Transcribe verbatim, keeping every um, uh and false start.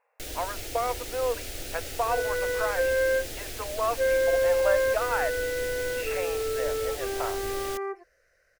Our responsibility as followers of Christ is to love people and let God change them in His time.